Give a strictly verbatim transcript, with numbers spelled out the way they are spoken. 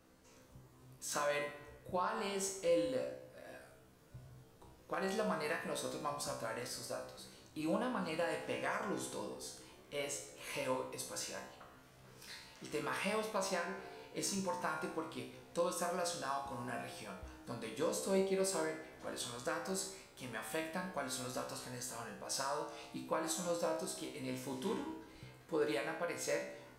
saber cuál es el uh, cuál es la manera que nosotros vamos a traer estos datos. Y una manera de pegarlos todos es geoespacial. El tema geoespacial es importante porque todo está relacionado con una región. Donde yo estoy, quiero saber cuáles son los datos que me afectan, cuáles son los datos que han estado en el pasado y cuáles son los datos que en el futuro podrían aparecer